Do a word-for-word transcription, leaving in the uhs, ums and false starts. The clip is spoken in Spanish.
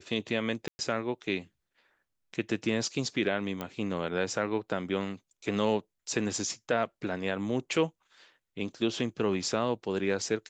definitivamente es algo que, que te tienes que inspirar, me imagino, ¿verdad? Es algo también que no se necesita planear mucho, e incluso improvisado podría ser